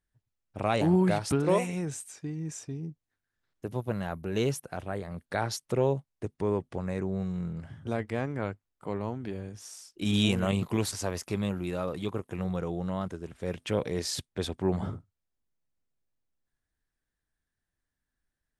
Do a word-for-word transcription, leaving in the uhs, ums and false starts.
Ryan Uy, Castro. Blessed, sí, sí. Te puedo poner a Blest, a Ryan Castro. Te puedo poner un... La ganga Colombia es Y no, muy... incluso, ¿sabes qué? Me he olvidado. Yo creo que el número uno antes del Fercho es Peso Pluma.